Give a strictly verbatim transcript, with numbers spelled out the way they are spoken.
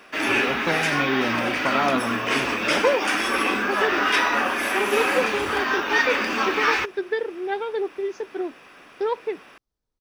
Esta es medio disparada con el no vas a entender nada de lo que dice, pero creo que